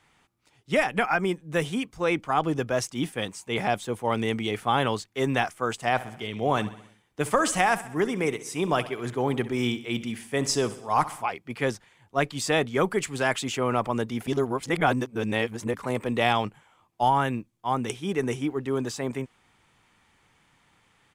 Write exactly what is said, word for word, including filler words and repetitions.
Yeah, no, I mean, the Heat played probably the best defense they have so far in the N B A Finals in that first half of Game one. The first half really made it seem like it was going to be a defensive rock fight because, like you said, Jokic was actually showing up on the defense. They got the Nets clamping down on, on the Heat, and the Heat were doing the same thing.